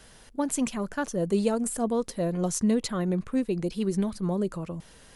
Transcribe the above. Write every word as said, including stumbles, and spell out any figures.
Once in Calcutta, the young subaltern lost no time in proving that he was not a mollycoddle.